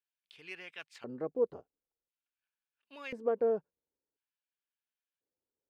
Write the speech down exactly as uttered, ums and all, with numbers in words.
खेलिरहेका छन् र पो त। म यसबाट